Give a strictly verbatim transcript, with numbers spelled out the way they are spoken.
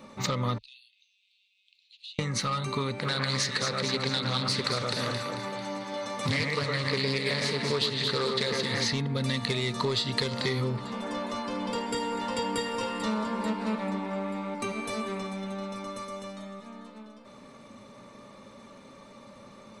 फरमाते इंसान को इतना नहीं सिखाते जितना नाम सिखाता है। नेक बनने के लिए ऐसे कोशिश करो जैसे हसीन बनने के लिए कोशिश करते हो।